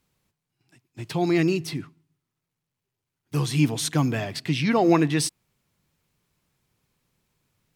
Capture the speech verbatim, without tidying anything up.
They told me I need to. Those evil scumbags, because you don't want to just